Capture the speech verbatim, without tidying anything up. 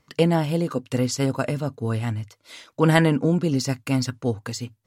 enää helikopterissa, joka evakuoi hänet, kun hänen umpilisäkkeensä puhkesi.